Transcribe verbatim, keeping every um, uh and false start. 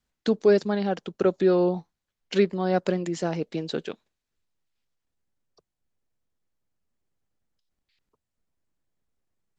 tú puedes manejar tu propio ritmo de aprendizaje, pienso yo.